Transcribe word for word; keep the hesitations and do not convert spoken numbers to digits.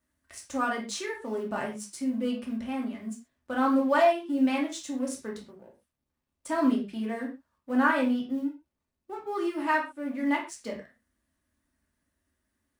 trotted cheerfully by his two big companions, but on the way he managed to whisper to the wolf, "Tell me, Peter, when I am eaten, what will you have for your next dinner?"